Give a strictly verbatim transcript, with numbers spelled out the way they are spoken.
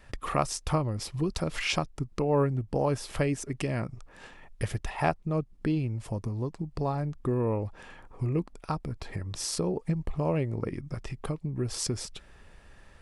Crass Thomas would have shut the door in the boy's face again, if it had not been for the little blind girl who looked up at him so imploringly that he couldn't resist.